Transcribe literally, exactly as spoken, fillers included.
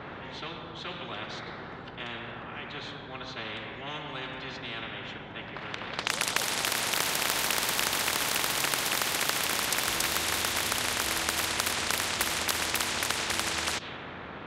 so, so blessed. And I just want to say, long live Disney Animation. Thank you very much.